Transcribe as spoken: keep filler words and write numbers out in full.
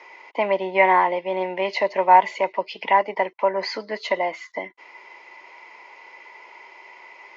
La parte meridionale viene invece a trovarsi a pochi gradi dal polo sud celeste.